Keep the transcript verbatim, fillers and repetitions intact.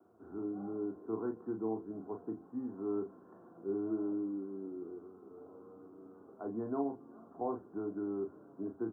Je ne serai que dans une prospective euh, euh, aliénante, proche de, de, d'une espèce